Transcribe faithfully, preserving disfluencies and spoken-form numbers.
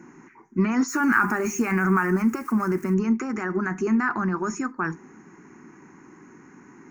Nelson aparecía normalmente como dependiente de alguna tienda o negocio cualquiera.